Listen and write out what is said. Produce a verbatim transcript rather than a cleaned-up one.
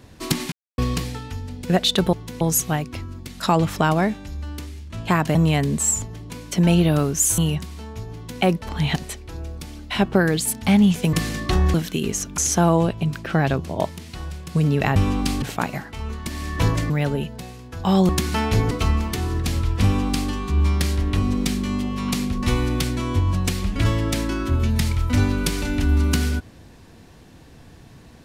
Vegetables like cauliflower, cabbage, onions, tomatoes, eggplant, peppers, anything. All of these so incredible when you add fire. Really, all of